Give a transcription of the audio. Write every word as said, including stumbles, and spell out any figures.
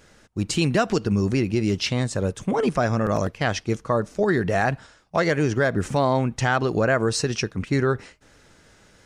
We teamed up with the movie to give you a chance at a twenty-five hundred dollars cash gift card for your dad. All you got to do is grab your phone, tablet, whatever, sit at your computer,